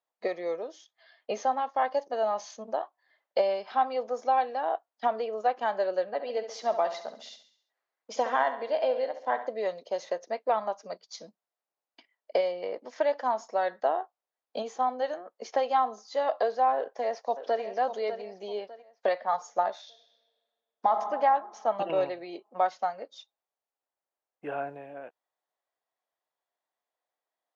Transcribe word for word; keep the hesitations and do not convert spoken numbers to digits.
görüyoruz. İnsanlar fark etmeden aslında, eee, hem yıldızlarla hem de yıldızlar kendi aralarında bir iletişime başlamış. İşte, her biri evrenin farklı bir yönünü keşfetmek ve anlatmak için. Eee, bu frekanslarda insanların, işte, yalnızca özel teleskoplarıyla duyabildiği frekanslar. Mantıklı geldi mi sana Hımm. böyle bir başlangıç? Yani